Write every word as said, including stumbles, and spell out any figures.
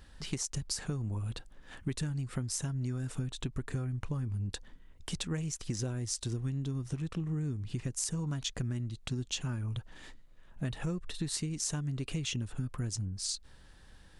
He steps homeward, returning from some new effort to procure employment. Kit raised his eyes to the window of the little room he had so much commended to the child, and hoped to see some indication of her presence.